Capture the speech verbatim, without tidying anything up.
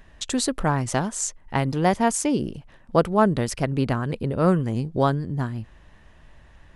to surprise us and let us see what wonders can be done in only one night.